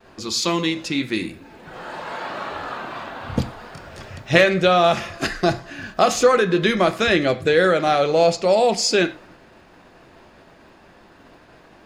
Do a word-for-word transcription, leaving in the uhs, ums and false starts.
It's a Sony T V. And uh, I started to do my thing up there, and I lost all sense